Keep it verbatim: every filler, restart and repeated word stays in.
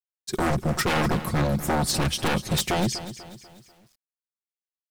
to audiocontrol dot com forward slash dark histories.